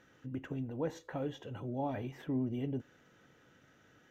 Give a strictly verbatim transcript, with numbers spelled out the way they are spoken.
between the west coast and Hawaii through the end of